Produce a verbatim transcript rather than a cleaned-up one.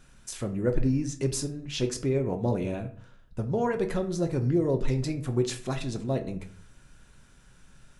from Euripides, Ibsen, Shakespeare, or Molière, the more it becomes like a mural painting from which flashes of lightning